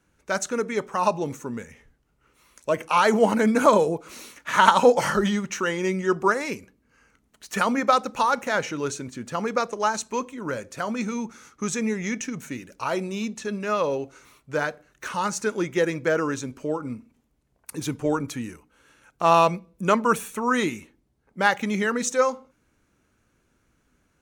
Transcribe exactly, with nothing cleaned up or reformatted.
that's going to be a problem for me. Like, I want to know, how are you training your brain? Tell me about the podcast you're listening to. Tell me about the last book you read. Tell me who, who's in your YouTube feed. I need to know that constantly getting better is important, is important to you. Um, number three, Matt, can you hear me still?